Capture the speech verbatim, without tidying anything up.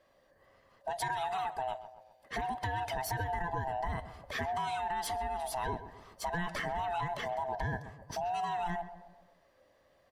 문자로 유기일꾼님, 한국당은 결사반대라고 하는데 반대 이유를 설명해주세요. 제발 당을 위한 반대보다 국민을 위한